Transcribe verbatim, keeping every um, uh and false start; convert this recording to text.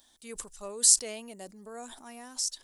Do you propose staying in Edinburgh? I asked.